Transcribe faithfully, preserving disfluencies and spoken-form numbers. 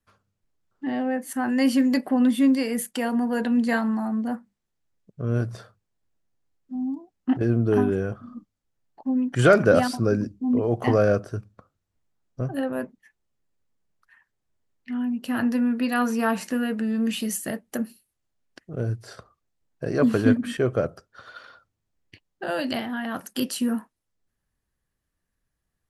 Evet, senle şimdi konuşunca eski anılarım canlandı. Evet. Hı. Benim de öyle ya. Aslında komik Güzel de bir aslında yandan li- o komik okul de. hayatı. Ha? Evet, yani kendimi biraz yaşlı ve büyümüş hissettim. Evet. Ya yapacak bir şey yok artık. Öyle hayat geçiyor.